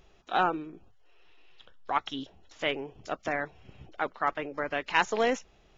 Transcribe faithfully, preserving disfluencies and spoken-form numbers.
um, rocky thing up there, outcropping where the castle is.